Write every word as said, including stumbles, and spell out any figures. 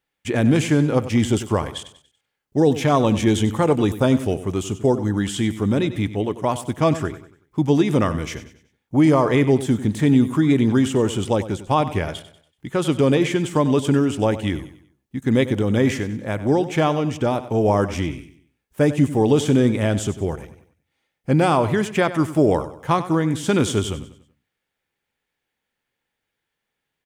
and mission of Jesus Christ. World Challenge is incredibly thankful for the support we receive from many people across the country who believe in our mission. We are able to continue creating resources like this podcast because of donations from listeners like you. You can make a donation at world challenge dot org. Thank you for listening and supporting. And now, here's Chapter four, Conquering Cynicism.